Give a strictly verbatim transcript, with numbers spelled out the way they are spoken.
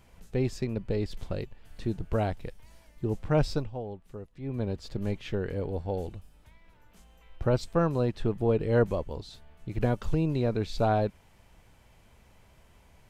facing the base plate to the bracket. You will press and hold for a few minutes to make sure it will hold. Press firmly to avoid air bubbles. You can now clean the other side.